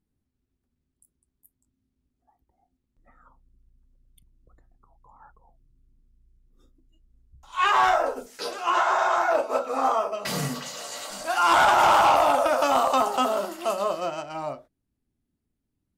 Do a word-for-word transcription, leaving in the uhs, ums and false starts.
Like that. Now, we're gonna go gargle.